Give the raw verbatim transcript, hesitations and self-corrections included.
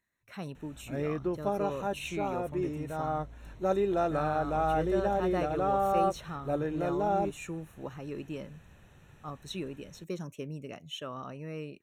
看一部剧、哦、叫做《去有风的地方》，那我觉得它带给我非常疗愈、舒服，还有一点哦，不是有一点，是非常甜蜜的感受啊！因为